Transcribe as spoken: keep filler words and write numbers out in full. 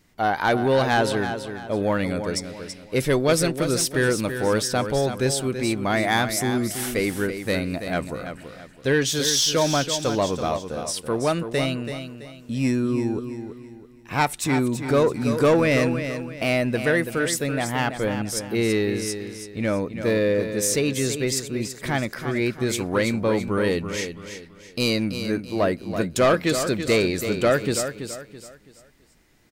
Uh, I will uh, hazard, hazard a warning with this. this. If it wasn't for the Spirit in the Forest Temple, this would be my absolute favorite thing ever. There's just so much to love about this. For one thing, you have to go, you go in, and the very first thing that happens is, you know, the, the sages basically kind of create this rainbow bridge in, the, like, the darkest of days, the darkest...